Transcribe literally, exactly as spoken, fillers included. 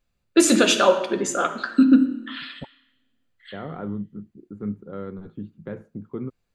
Bisschen verstaubt, würde ich sagen. Ja, also das sind äh, natürlich die besten Gründe.